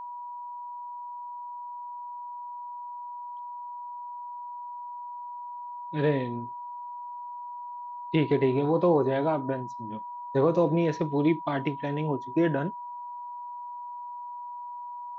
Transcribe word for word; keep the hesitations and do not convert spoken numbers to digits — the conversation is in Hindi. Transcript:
अरे ठीक है ठीक है, वो तो हो जाएगा, आप डन समझो। देखो तो अपनी ऐसे पूरी पार्टी प्लानिंग हो चुकी है, डन।